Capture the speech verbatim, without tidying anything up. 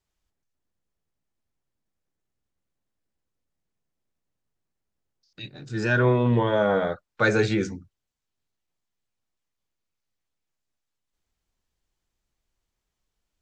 Fizeram uma paisagismo.